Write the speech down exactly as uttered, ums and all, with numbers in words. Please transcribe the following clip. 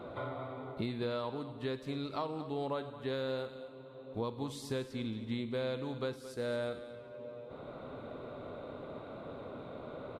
إذا رجت الأرض رجا وبست الجبال بسا